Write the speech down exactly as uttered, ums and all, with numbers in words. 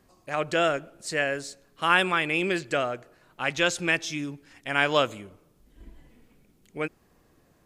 how Doug says, "Hi, my name is Doug. I just met you, and I love you." When